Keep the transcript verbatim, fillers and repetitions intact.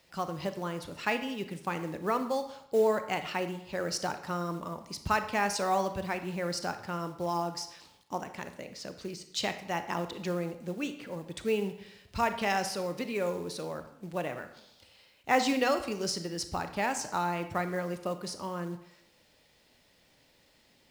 Call them Headlines with Heidi. You can find them at Rumble or at Heidi Harris dot com. Uh, these podcasts are all up at Heidi Harris dot com, blogs, all that kind of thing. So please check that out during the week or between podcasts or videos or whatever. As you know, if you listen to this podcast, I primarily focus on